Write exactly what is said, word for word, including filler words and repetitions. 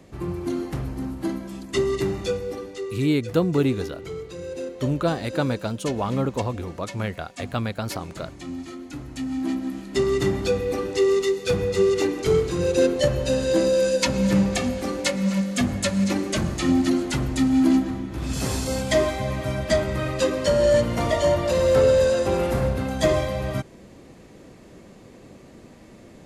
ही एकदम बरी गजाल. तुमकां एकामेकांचो वांगड कहो घेवपाक मेळटा एकामेकांसामकार.